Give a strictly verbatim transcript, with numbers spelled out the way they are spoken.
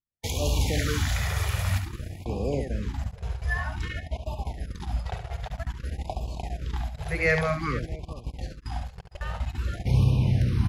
Big game on here.